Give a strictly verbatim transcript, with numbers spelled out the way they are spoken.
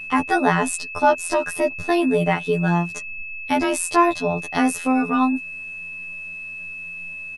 At the last, Klopstock said plainly that he loved, and I startled as for a wrong